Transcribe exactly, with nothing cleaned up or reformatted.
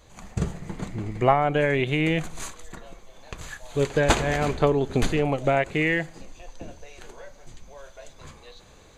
Blind area here. Flip that down, total concealment back here.